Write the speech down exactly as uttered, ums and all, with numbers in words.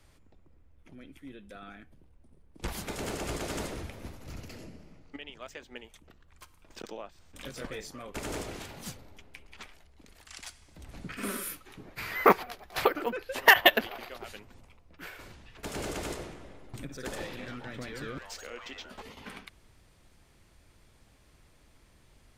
I'm waiting for you to die. Mini, last guy's mini. To the left. It's okay, smoke. What was that? Go heaven. It's okay, you know, twenty-two. Let's go, G G.